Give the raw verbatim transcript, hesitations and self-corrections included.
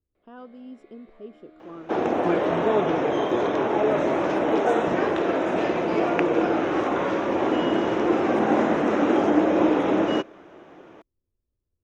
How these impatient climbers...